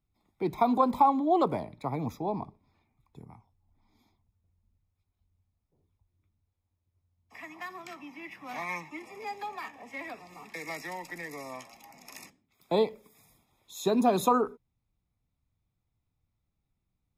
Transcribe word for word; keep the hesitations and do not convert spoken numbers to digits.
被贪官贪污了呗，这还用说吗？对吧？看您刚从六必居出来，啊、您今天都买了些什么呢？这辣椒跟那个，哎，咸菜丝儿。